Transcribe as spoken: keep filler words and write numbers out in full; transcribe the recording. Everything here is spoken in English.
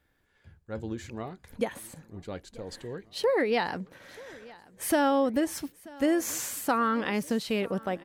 Revolution Rock? Yes. Would you like to tell a story? Sure, yeah. So this this song I associate with like